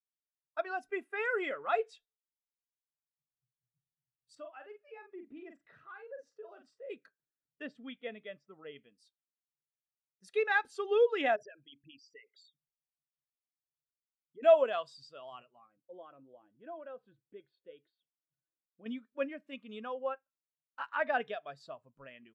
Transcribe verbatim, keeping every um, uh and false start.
I mean, let's be fair here, right? So I think the M V P is kind of still at stake this weekend against the Ravens. This game absolutely has M V P stakes. You know what else is a lot at line, a lot on the line. You know what else is big stakes? When you when you're thinking, you know what, I, I got to get myself a brand new